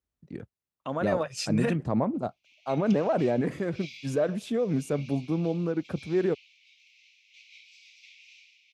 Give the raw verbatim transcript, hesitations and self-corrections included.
diyor. Ama ne Ya var içinde? anneciğim tamam da ama ne var yani? Güzel bir şey olmuş. Sen bulduğum onları katı veriyor.